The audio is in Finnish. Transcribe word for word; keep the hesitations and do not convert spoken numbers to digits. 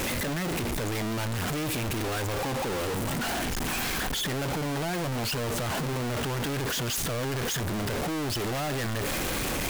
ehkä merkittävimmän viikinkilaivakokoelman. Sillä kun laivamuseota vuonna tuhatyhdeksänsataayhdeksänkymmentäkuusi laajennettiin